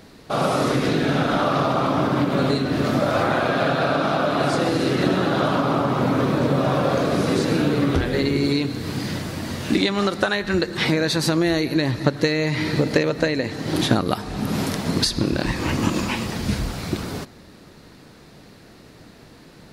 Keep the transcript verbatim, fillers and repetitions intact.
നമ്മൾ നിർത്താനായിട്ടുണ്ട്. ഏകദേശം സമയമായി അല്ലേ? പത്തേ പത്തേ പത്തായില്ലേ? ഇൻഷാ അല്ലാഹ്. ബിസ്മില്ലാഹിർ റഹ്മാനിർ റഹീം.